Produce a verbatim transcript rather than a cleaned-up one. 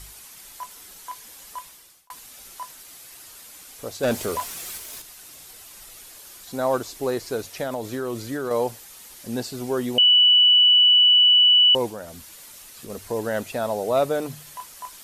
Press enter. So now our display says channel zero zero, and this is where you want to program. So you want to program channel eleven.